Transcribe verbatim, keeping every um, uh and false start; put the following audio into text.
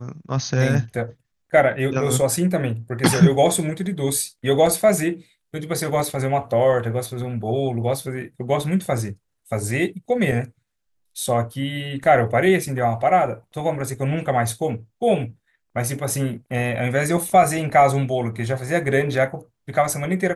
Nossa, é. Então, cara, eu, eu sou assim também, porque assim, eu gosto muito de doce e eu gosto de fazer. Então, tipo assim, eu gosto de fazer uma torta, eu gosto de fazer um bolo, eu gosto de fazer, eu gosto muito de fazer. Fazer e comer, né? Só que, cara, eu parei assim, deu uma parada. Tô falando pra você que eu nunca mais como? Como? Mas, tipo assim, é, ao invés de eu fazer em casa um bolo, que eu já fazia grande, já que eu ficava a semana inteira